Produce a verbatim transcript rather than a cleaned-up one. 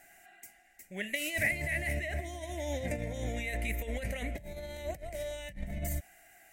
واللي يبعد على حبابه يا كيفوت رمضان